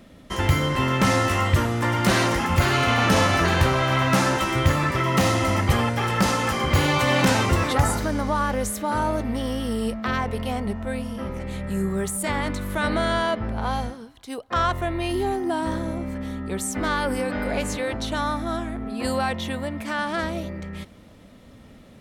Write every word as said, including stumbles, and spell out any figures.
Just when the water swallowed me, I began to breathe. You were sent from above to offer me your love, your smile, your grace, your charm. You are true and kind.